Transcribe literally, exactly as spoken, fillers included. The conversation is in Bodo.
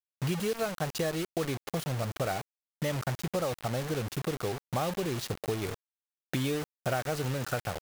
गिदिर रांखान्थियारि अडिट फसंथानफोरा नेमखान्थिफोराव थानाय गोरोन्थिफोरखौ माबोरै सोबख'यो, बेयो रागा जोंनो ओंखारथाव।